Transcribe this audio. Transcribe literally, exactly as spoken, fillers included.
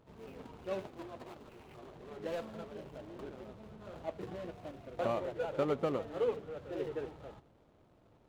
हाँ चलो चलो